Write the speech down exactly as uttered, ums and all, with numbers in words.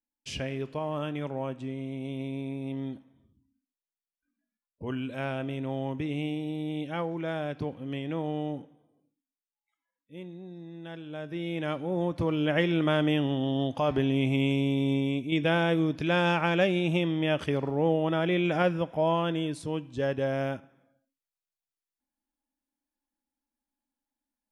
الشيطان الرجيم قل آمنوا به أو لا تؤمنوا إن الذين أوتوا العلم من قبله إذا يتلى عليهم يخرون للأذقان سجدا